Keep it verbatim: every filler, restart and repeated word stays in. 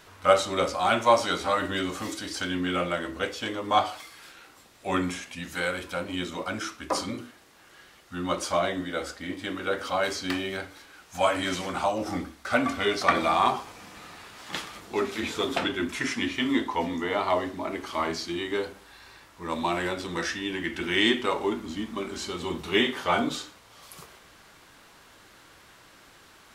Das ist so das Einfachste. Jetzt habe ich mir so fünfzig Zentimeter lange Brettchen gemacht und die werde ich dann hier so anspitzen. Ich will mal zeigen, wie das geht hier mit der Kreissäge, weil hier so ein Haufen Kanthölzer lag und ich sonst mit dem Tisch nicht hingekommen wäre, habe ich meine Kreissäge oder meine ganze Maschine gedreht. Da unten sieht man, ist ja so ein Drehkranz.